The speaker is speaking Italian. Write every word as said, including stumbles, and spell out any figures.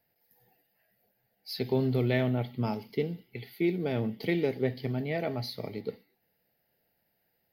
Secondo Leonard Maltin, il film è un thriller vecchia maniera ma solido.